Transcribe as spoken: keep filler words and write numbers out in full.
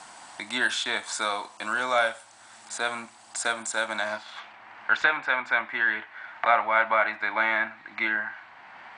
the gear shifts. So in real life, seven seventy-seven F or seven seventy-seven period, a lot of wide bodies, they land, the gear